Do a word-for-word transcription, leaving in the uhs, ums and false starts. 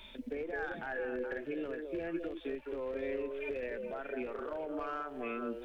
Vera al tres mil novecientos, esto es eh, Barrio Roma, en